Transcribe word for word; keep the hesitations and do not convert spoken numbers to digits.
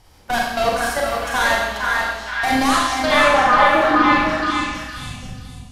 but most of the time, and that's where what I